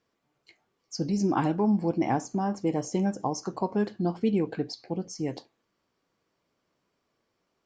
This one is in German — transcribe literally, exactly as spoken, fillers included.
Zu diesem Album wurden erstmals weder Singles ausgekoppelt noch Videoclips produziert.